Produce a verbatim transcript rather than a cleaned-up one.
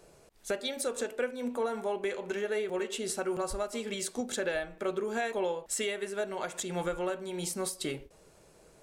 Zatímco před prvním kolem volby obdrželi voliči sadu hlasovacích lístků předem, pro druhé kolo si je vyzvednou až přímo ve volební místnosti.